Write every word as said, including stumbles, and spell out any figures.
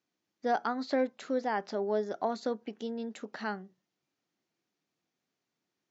The answer to that was also beginning to come.